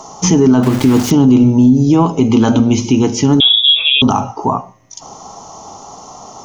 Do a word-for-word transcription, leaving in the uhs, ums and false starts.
della coltivazione del miglio e della domesticazione del cavallo d'acqua.